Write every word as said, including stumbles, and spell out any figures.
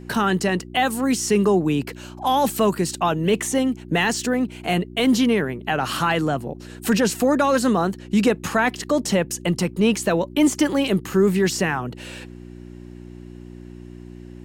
content every single week, all focused on mixing, mastering, and engineering at a high level. For just four dollars a month, you get practical tips and techniques that will instantly improve your sound.